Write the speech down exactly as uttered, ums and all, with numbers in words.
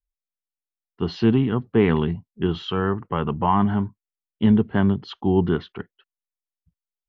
The City of Bailey is served by the Bonham Independent School District.